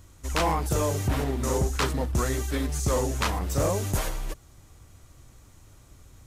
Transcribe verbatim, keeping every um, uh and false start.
Pronto. You won't know, cause my brain thinks so. Pronto.